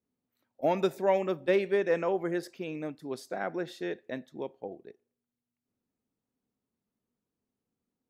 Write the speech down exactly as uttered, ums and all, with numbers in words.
on the throne of David and over his kingdom, to establish it and to uphold it